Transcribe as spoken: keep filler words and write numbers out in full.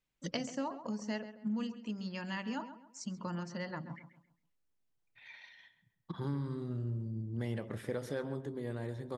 Eso o ser multimillonario sin conocer el amor. Mm, mira, prefiero ser multimillonario sin